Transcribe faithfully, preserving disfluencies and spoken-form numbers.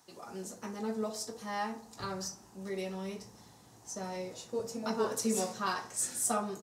ones, and then I've lost a pair, and I was really annoyed. So she bought two more I packs. bought two more packs. Some